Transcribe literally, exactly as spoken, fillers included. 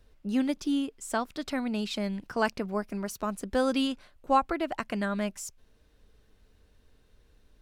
unity, self-determination, collective work and responsibility, cooperative economics,